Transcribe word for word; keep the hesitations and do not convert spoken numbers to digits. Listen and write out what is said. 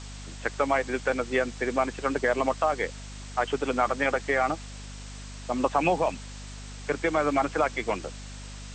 ശക്തമായ രീതിയിൽ തന്നെ ചെയ്യാൻ തീരുമാനിച്ചിട്ടുണ്ട്. കേരളമൊട്ടാകെ ആശുപത്രിയിൽ നടന്നു കിടക്കുകയാണ്. നമ്മുടെ സമൂഹം കൃത്യമായി അത് മനസ്സിലാക്കിക്കൊണ്ട്